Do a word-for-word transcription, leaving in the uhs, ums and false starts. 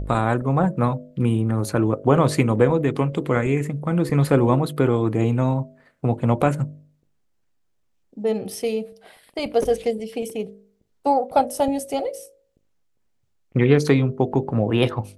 ¿Para algo más? No, ni nos saluda. Bueno, si nos vemos de pronto por ahí de vez en cuando, sí nos saludamos, pero de ahí no, como que no pasa. De- sí, sí, pues es que es difícil. ¿Tú cuántos años tienes? Yo ya estoy un poco como viejo.